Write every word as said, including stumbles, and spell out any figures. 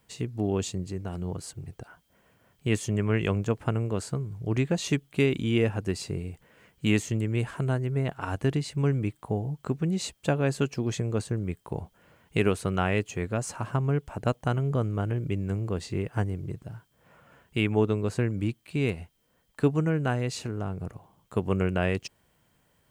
무엇인지 나누었습니다. 예수님을 영접하는 것은 우리가 쉽게 이해하듯이 예수님이 하나님의 아들이심을 믿고 그분이 십자가에서 죽으신 것을 믿고 이로써 나의 죄가 사함을 받았다는 것만을 믿는 것이 아닙니다. 이 모든 것을 믿기에 그분을 나의 신랑으로, 그분을 나의 주...